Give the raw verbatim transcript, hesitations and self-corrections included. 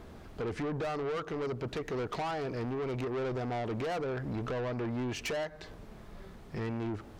But if you're done working with a particular client and you want to get rid of them altogether, you go under use checked and you